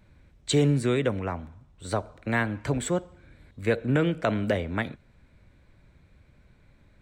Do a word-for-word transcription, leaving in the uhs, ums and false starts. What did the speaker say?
trên dưới đồng lòng, dọc ngang thông suốt. Việc nâng tầm đẩy mạnh